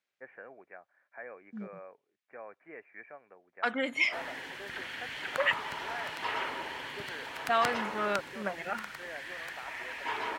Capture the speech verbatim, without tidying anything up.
神武将，还有一个叫借徐胜的武将。啊，对对。然后你就没了。对呀、啊，又能拿别的。